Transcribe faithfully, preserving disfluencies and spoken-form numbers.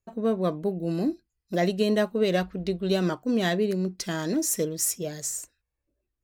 kuba bwa bbugumu nga ligenda kubeera ku diguli ya makumi abiri mu ttaano Celsius.